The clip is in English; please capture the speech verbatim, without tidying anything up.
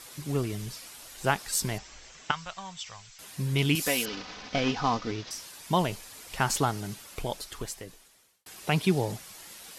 Williams, Zach Smith, Amber Armstrong, Millie Bailey, A. Hargreaves, Molly, Cass Landman, Plot Twisted. Thank you all.